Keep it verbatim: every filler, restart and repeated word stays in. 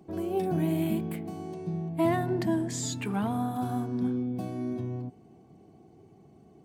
lyric and a strum.